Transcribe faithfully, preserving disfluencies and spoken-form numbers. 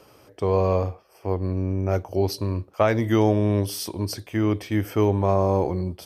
von einer großen Reinigungs- und Security-Firma und